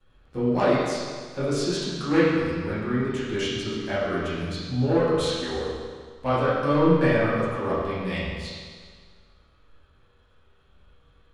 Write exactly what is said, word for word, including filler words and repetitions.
The whites have assisted greatly in rendering the traditions of the Aborigines more obscure by their own manner of corrupting names.